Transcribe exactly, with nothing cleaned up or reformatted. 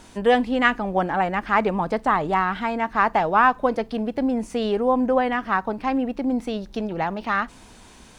เรื่องที่น่ากังวลอะไรนะคะเดี๋ยวหมอจะจ่ายยาให้นะคะแต่ว่าควรจะกินวิตามินซีร่วมด้วยนะคะคนไข้มีวิตามินซีกินอยู่แล้วไหมคะ